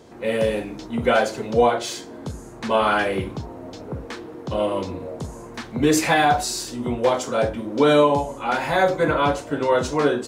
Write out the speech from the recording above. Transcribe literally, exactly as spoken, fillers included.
and you guys can watch my um, mishaps. You can watch what I do well. I have been an entrepreneur. I just wanted to